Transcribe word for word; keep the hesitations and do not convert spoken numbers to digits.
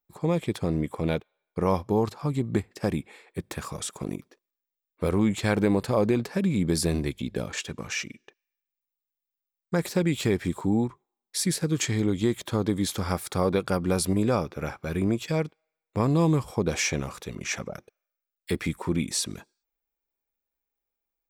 کمکتان می کند راهبردهای بهتری اتخاذ کنید و رویکرد متعادل تری به زندگی داشته باشید. مکتبی که اپیکور سیصد و چهل و یک تا دویست و هفتاد قبل از میلاد رهبری می کرد، با نام خودش شناخته می شود: اپیکوریسم.